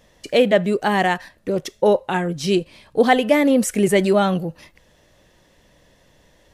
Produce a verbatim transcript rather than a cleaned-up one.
a w r dot org. Uhali gani msikilizaji wangu?